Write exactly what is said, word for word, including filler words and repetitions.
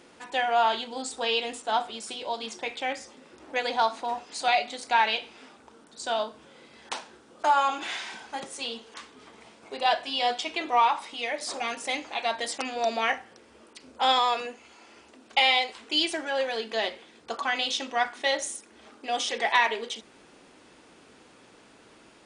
After uh, you lose weight and stuff, you see all these pictures. Really helpful. So I just got it. So, um, let's see. We got the uh, chicken broth here, Swanson. I got this from Walmart. Um, and these are really, really good. The Carnation Breakfast, no sugar added, which is